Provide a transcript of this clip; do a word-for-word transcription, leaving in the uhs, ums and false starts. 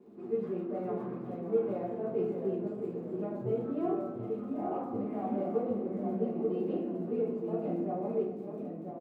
Vidējās attīstības stratēģijā aktivitātēm deviņpadsmit divi divi, vietas potenciāla ambīcijas.